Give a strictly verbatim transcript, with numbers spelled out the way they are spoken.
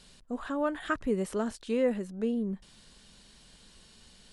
Oh, how unhappy this last year has been.